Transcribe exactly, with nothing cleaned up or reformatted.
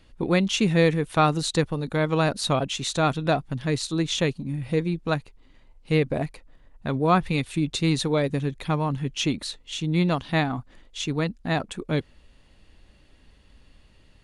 But when she heard her father's step on the gravel outside, she started up, and hastily shaking her heavy black hair back, and wiping a few tears away that had come on her cheeks, she knew not how, she went out to open